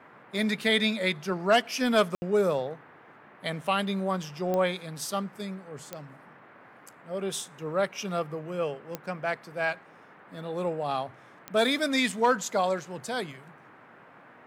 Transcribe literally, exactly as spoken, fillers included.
indicating a direction of the will and finding one's joy in something or someone. Notice direction of the will. We'll come back to that in a little while. But even these word scholars will tell you